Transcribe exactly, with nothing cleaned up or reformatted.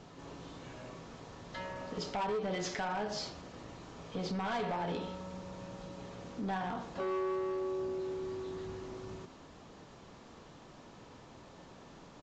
This body that is God's is my body now.